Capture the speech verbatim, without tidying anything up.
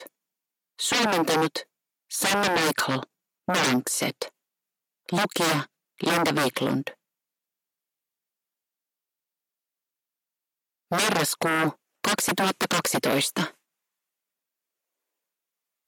Suomentanut Sanna Michael Nordset. Lukija Linda Wiklund. Marraskuu kaksituhattakaksitoista.